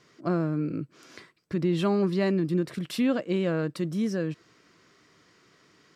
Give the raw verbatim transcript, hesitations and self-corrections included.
Euh, que des gens viennent d'une autre culture et euh, te disent